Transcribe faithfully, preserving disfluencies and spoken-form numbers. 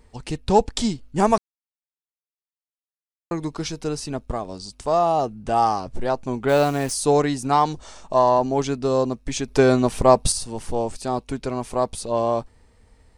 Оке топки, няма до къщата да си направя. Затова, да, приятно гледане, сори, знам, а, може да напишете на Fraps в официалната Twitter на Fraps, а,